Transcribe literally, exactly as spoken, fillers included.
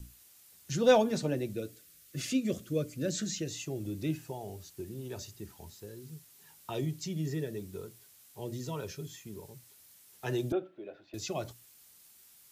Je voudrais revenir sur l'anecdote. Figure-toi qu'une association de défense de l'université française a utilisé l'anecdote en disant la chose suivante. Anecdote que l'association a trouvée